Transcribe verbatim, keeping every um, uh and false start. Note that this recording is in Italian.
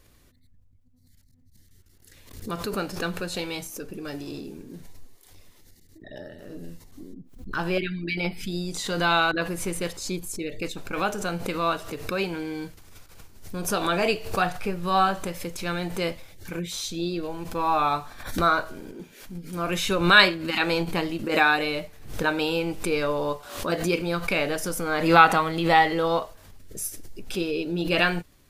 Ma tu quanto tempo ci hai messo prima di eh, avere un beneficio da, da questi esercizi? Perché ci ho provato tante volte e poi non, non so, magari qualche volta effettivamente riuscivo un po' a, ma mm, non riuscivo mai veramente a liberare la mente o, o a dirmi ok, adesso sono arrivata a un livello s- che mi garantisce